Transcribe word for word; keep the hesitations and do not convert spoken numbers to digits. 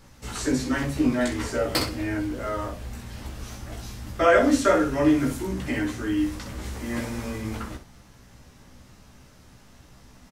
since nineteen ninety-seven, and uh, but I only started running the food pantry in